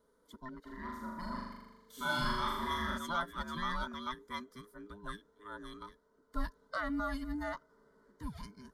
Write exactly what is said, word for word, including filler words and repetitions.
But I'm not even that.